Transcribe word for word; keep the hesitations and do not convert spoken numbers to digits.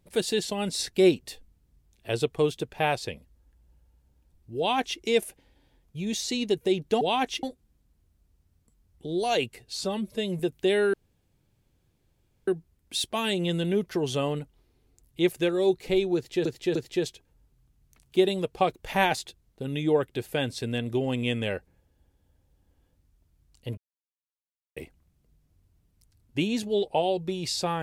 emphasis on skate as opposed to passing. Watch if you see that they don't watch like something that they're spying in the neutral zone, if they're okay with just, with just, with just getting the puck past the New York defense and then going in there. And these will all be signs